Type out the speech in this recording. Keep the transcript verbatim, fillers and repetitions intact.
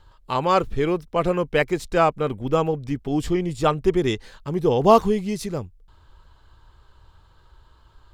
আমার ফেরত পাঠানো প্যাকেজটা আপনার গুদাম অবধি পৌঁছয়নি জানতে পেরে আমি তো অবাক হয়ে গিয়েছিলাম!